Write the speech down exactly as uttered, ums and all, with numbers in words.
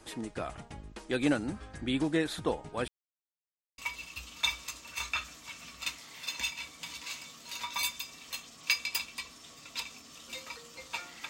십니까? 여기는 미국의 수도 워싱턴.